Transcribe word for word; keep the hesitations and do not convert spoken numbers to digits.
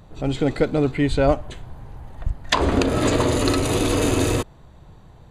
So I'm just going to cut another piece out.